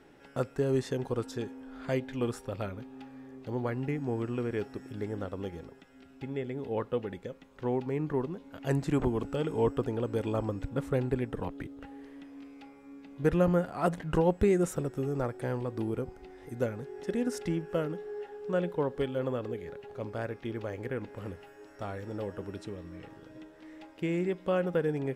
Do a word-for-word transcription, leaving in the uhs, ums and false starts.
അത്യാവശ്യം കുറച്ച് ഹൈറ്റുള്ളൊരു സ്ഥലമാണ്. നമ്മൾ വണ്ടി മുകളിൽ വരെ എത്തും, ഇല്ലെങ്കിൽ നടന്നു കയറണം. പിന്നെ അല്ലെങ്കിൽ ഓട്ടോ പിടിക്കാം. റോഡ് മെയിൻ റോഡിൽ നിന്ന് അഞ്ച് രൂപ കൊടുത്താൽ ഓട്ടോ നിങ്ങളെ ബിർള മന്ദിറിൻ്റെ ഫ്രണ്ടിൽ ഡ്രോപ്പ് ചെയ്യും. ബിർള അത് ഡ്രോപ്പ് ചെയ്ത സ്ഥലത്ത് നിന്ന് നടക്കാനുള്ള ദൂരം ഇതാണ്. ചെറിയൊരു സ്റ്റീപ്പാണ്, എന്നാലും കുഴപ്പമില്ലാണ്ട് നടന്ന് കയറാം. കമ്പാരിറ്റീവ്ലി ഭയങ്കര എളുപ്പമാണ് താഴെ നിന്ന് ഓട്ടോ പിടിച്ച് വന്നു കഴിഞ്ഞാൽ. കയറിയപ്പാണ് തന്നെ നിങ്ങൾക്ക്